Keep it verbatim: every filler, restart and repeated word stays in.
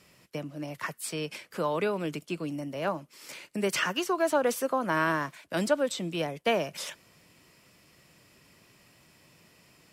때문에 같이 그 어려움을 느끼고 있는데요. 근데 자기소개서를 쓰거나 면접을 준비할 때